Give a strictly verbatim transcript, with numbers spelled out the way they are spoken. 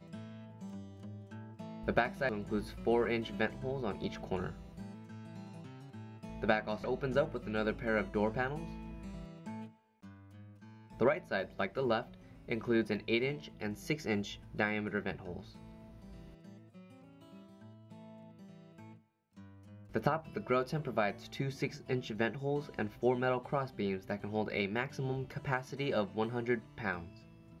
The backside includes four inch vent holes on each corner. The back also opens up with another pair of door panels. The right side, like the left, includes an eight inch and six inch diameter vent holes. The top of the grow tent provides two six inch vent holes and four metal cross beams that can hold a maximum capacity of one hundred pounds.